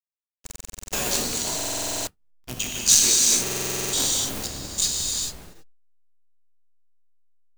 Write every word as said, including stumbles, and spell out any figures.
And you can see it.